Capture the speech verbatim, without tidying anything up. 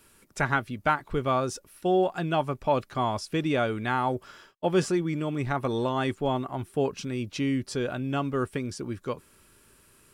to have you back with us for another podcast video. Now, obviously, we normally have a live one. Unfortunately, due to a number of things that we've got